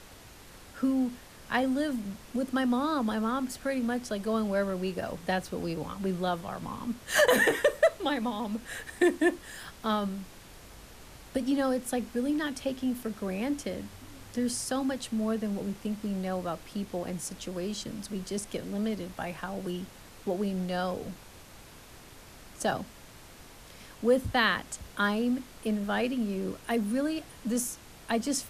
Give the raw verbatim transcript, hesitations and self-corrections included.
who I live with my mom. My mom's pretty much like going wherever we go. That's what we want. We love our mom. My mom. um, but, you know, it's like really not taking for granted. There's so much more than what we think we know about people and situations. We just get limited by how we, what we know. So, with that, I'm inviting you. I really, this, I just